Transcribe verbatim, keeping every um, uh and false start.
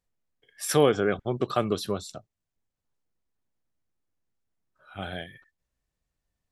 そうですよね。本当感動しました。はい。